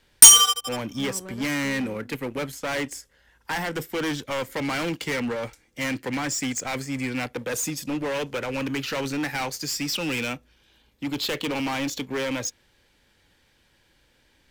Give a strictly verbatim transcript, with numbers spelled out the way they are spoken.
on E S P N or different websites. I have the footage uh, from my own camera and from my seats. Obviously, these are not the best seats in the world, but I wanted to make sure I was in the house to see Serena. You can check it on my Instagram.